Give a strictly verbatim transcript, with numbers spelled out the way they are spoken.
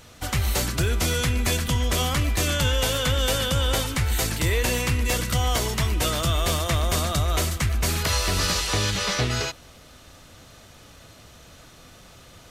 Бүгүнкү туулган күн, келеңдер калмаңдар.